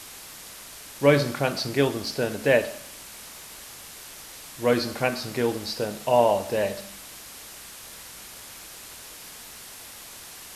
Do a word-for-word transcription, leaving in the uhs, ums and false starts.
Rosencrantz and Guildenstern are dead. Rosencrantz and Guildenstern are dead.